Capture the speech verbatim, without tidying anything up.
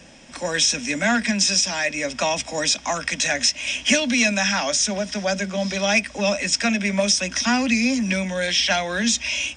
Course of the American Society of Golf Course Architects. He'll be in the house. So what the weather going to be like? Well, it's going to be mostly cloudy, numerous showers